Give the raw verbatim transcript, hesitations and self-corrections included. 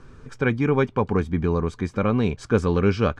экстрадировать по просьбе белорусской стороны, сказал Рыжак.